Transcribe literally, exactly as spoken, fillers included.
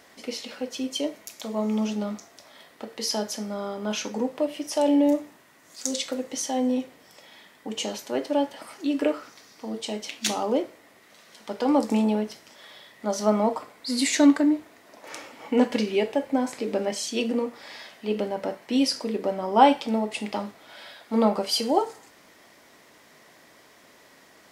Если хотите, то вам нужно подписаться на нашу группу официальную, ссылочка в описании, участвовать в разных играх, получать баллы, а потом обменивать на звонок с девчонками, на привет от нас, либо на сигну, либо на подписку, либо на лайки. Ну, в общем, там много всего.